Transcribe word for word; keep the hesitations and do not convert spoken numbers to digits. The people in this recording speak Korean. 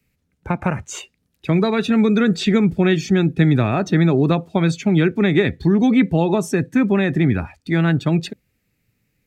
파파라치. 정답 아시는 분들은 지금 보내주시면 됩니다. 재미있는 오답 포함해서 총 열 분에게 불고기 버거 세트 보내드립니다. 뛰어난 정책